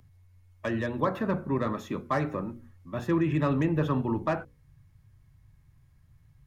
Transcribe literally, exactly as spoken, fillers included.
El llenguatge de programació Python va ser originalment desenvolupat